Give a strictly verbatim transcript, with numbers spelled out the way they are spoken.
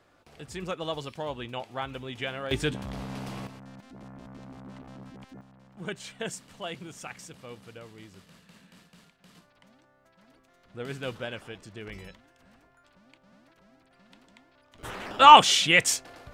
It seems like the levels are probably not randomly generated. We're just playing the saxophone for no reason. There is no benefit to doing it. Oh, shit!